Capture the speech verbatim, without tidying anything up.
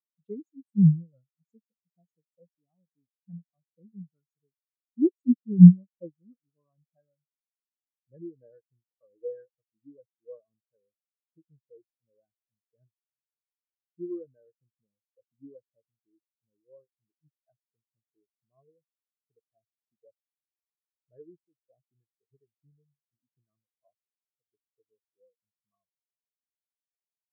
Jason C. Mueller, assistant professor of sociology at Kennesaw State University, looks into a more covert war on terror. Many Americans are aware of the U S war on terror taking place in Iraq and Afghanistan. Fewer Americans know that the U S has engaged in a war in the East African country of Somalia for the past two decades. My research documents the hidden human and economic costs of this covert war in Somalia.